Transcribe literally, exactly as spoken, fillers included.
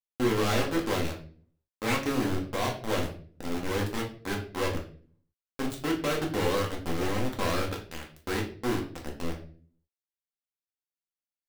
To arrive at land, Walker brought wife and boyfriend with brother, and stood by the door of the warm car that had great food for him.